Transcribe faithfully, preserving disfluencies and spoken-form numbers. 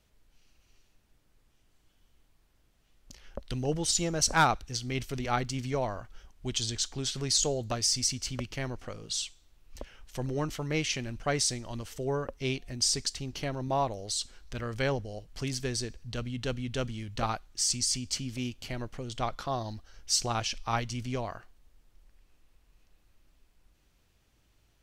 The mobile C M S app is made for the I D V R, which is exclusively sold by C C T V Camera Pros. For more information and pricing on the four, eight, and sixteen camera models that are available, please visit w w w dot c c t v camera pros dot com slash I D V R.